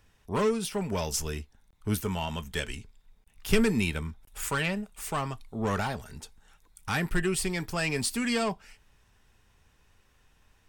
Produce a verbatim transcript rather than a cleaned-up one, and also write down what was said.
Rose from Wellesley, who's the mom of Debbie, Kim and Needham, Fran from Rhode Island. I'm producing and playing in studio,